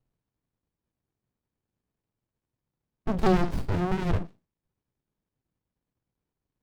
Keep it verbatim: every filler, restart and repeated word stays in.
Dios mío.